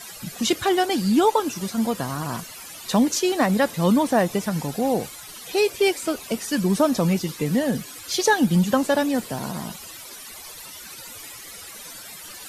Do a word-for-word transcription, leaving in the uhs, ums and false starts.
구십팔 년에 이억 원 주고 산 거다. 정치인 아니라 변호사 할 때 산 거고 케이티엑스 노선 정해질 때는 시장이 민주당 사람이었다.